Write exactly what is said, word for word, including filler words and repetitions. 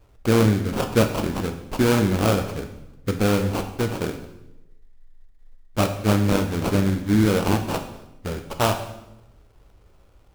feeling the justice of feeling hurt, the burn specific. But when there's a going to do it, the cost